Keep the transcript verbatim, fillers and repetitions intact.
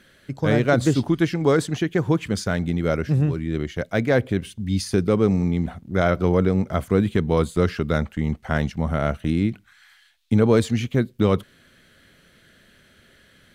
دقیقاً سکوتشون باعث میشه که حکم سنگینی براشون بریده بشه. اگر که بی صدا بمونیم در قبال اون افرادی که بازداشت شدن تو این پنج ماه اخیر، اینا باعث میشه که داد